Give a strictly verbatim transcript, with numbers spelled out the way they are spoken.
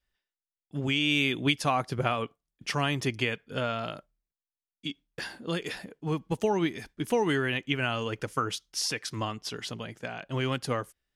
we we talked about trying to get uh like before we before we were even out of like the first six months or something like that, and we went to our